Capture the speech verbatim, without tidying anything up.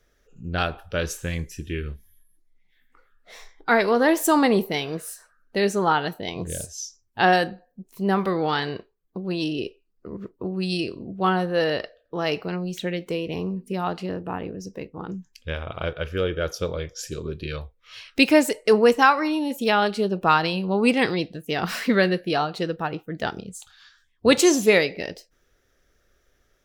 not the best thing to do. All right. Well, there's so many things. There's a lot of things. Yes. Uh, number one, we we one of the like when we started dating, theology of the body was a big one. Yeah, I, I feel like that's what like sealed the deal. Because without reading the theology of the body, well, we didn't read the theology. We read the theology of the body for dummies, which is very good.